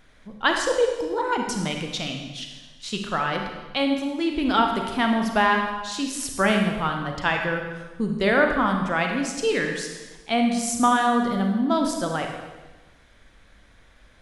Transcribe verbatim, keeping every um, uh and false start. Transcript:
"I shall be glad to make a change," she cried, and leaping off the camel's back, she sprang upon the tiger, who thereupon dried his tears and smiled in a most delightful